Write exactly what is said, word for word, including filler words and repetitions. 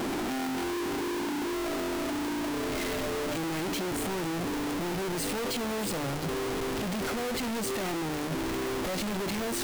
In nineteen forty, when he was fourteen years old, he declared to his family that he would henceforth